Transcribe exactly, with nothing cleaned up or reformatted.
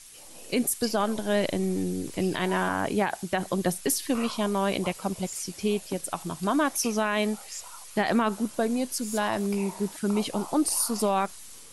insbesondere in, in einer, ja, das, und das ist für mich ja neu, in der Komplexität jetzt auch noch Mama zu sein, da immer gut bei mir zu bleiben, gut für mich und uns zu sorgen.